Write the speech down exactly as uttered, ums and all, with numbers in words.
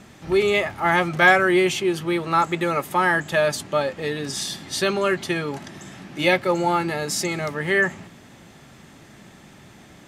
We are having battery issues. We will not be doing a fire test, but it is similar to the Echo one as seen over here.